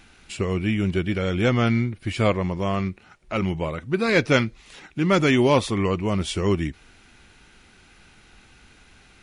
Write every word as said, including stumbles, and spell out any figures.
سعودي جديد على اليمن في شهر رمضان المبارك. بداية، لماذا يواصل العدوان السعودي